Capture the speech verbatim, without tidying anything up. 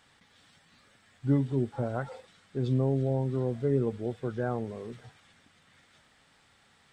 GooglePack is no longer available for download.